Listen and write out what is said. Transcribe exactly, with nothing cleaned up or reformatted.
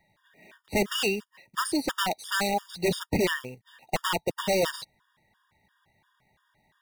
To me, this is about science disappearing and not the chaos